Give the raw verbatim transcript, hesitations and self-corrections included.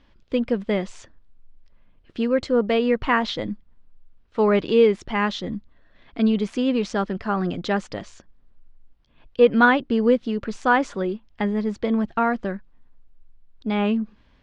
Think of this. If you were to obey your passion, for it is passion, and you deceive yourself in calling it justice, it might be with you precisely as it has been with Arthur. Nay,